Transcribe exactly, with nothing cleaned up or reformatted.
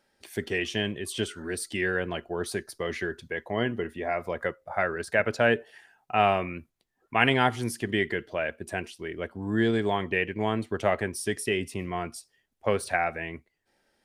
it's just riskier and like worse exposure to Bitcoin. But if you have like a high risk appetite, um, mining options can be a good play potentially, like really long dated ones. We're talking six to eighteen months post halving.